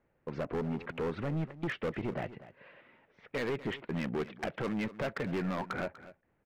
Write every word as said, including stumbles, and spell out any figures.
запомнить, кто звонит и что передать. «Скажите что-нибудь, а то мне так одиноко».